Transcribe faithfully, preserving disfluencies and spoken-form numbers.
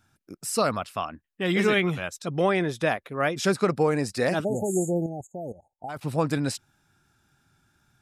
So much fun. Yeah, you're Isn't doing A Boy in His Deck, right? The show's called A Boy in His Deck. Now, that's what you're doing in Australia. I performed it in Australia.